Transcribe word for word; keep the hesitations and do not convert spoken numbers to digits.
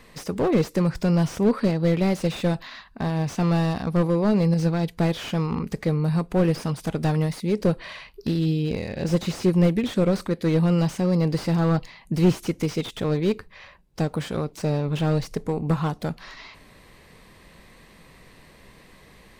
з тобою і з тими, хто нас слухає, виявляється, що е, саме Вавилон і називають першим таким мегаполісом стародавнього світу, і за часів найбільшого розквіту його населення досягало двісті тисяч чоловік, також це вважалось типу багато.